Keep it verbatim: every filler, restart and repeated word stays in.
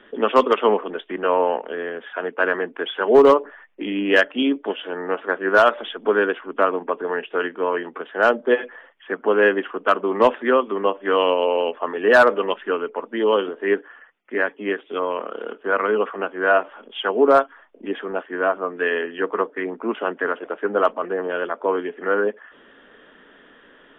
Nosotros somos un destino eh, sanitariamente seguro y aquí, pues en nuestra ciudad, se puede disfrutar de un patrimonio histórico impresionante, se puede disfrutar de un ocio, de un ocio familiar, de un ocio deportivo, es decir, que aquí esto, Ciudad Rodrigo es una ciudad segura y es una ciudad donde yo creo que incluso ante la situación de la pandemia de la COVID diecinueve